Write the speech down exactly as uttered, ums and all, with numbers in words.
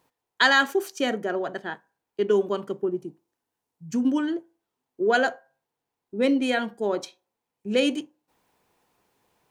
ala fof ciergal wadata e dow gonka politique jumbul wala wendiyan koje leydi